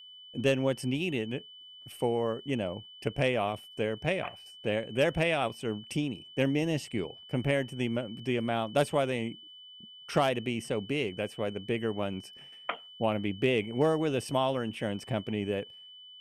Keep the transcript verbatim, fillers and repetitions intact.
than what's needed for, you know, to pay off their payoffs. Their their payoffs are teeny. They're minuscule compared to the the amount. That's why they try to be so big. That's why the bigger ones want to be big. We're with a smaller insurance company that